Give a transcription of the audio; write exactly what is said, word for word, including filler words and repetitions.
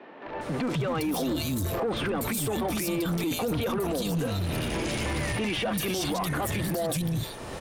Deviens un héros, construis un puissant empire et conquiert le monde. Télécharge Game of War gratuitement